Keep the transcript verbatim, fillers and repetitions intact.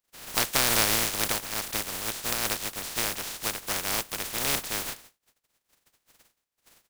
My phone, I usually don't have to even listen to that. As you can see, I just split it right out, but if you need to,